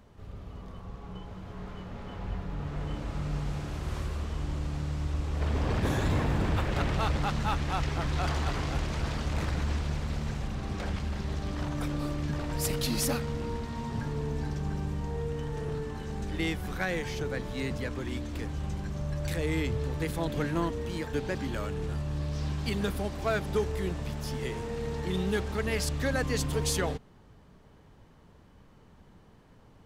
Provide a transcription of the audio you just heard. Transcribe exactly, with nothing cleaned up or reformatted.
C'est qui ça? Les vrais chevaliers diaboliques, créés pour défendre l'Empire de Babylone. Ils ne font preuve d'aucune pitié. Ils ne connaissent que la destruction.